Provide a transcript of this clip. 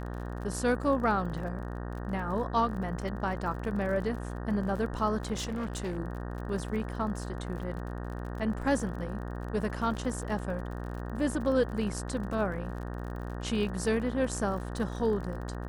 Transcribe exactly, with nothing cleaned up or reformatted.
The circle round her, now augmented by Doctor Meredith and another politician or two, was reconstituted, and presently, with a conscious effort, visible at least to Bury, she exerted herself to hold it